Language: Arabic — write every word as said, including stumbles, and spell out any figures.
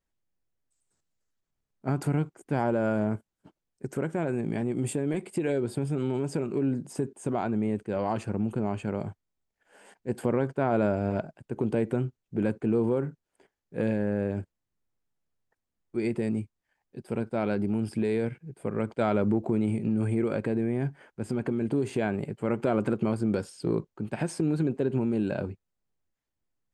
انا اتفرجت على اتفرجت على أنمي- يعني مش انميات كتير قوي، بس مثلا مثلا نقول ست سبع انميات كده او عشرة، ممكن عشرة. اتفرجت على اتاك اون تايتن، بلاك كلوفر، آه وايه تاني، اتفرجت على ديمون سلاير، اتفرجت على بوكو ني- نو هيرو اكاديميا، بس ما كملتوش يعني، اتفرجت على ثلاث مواسم بس، وكنت حاسس الموسم الثالث ممل قوي.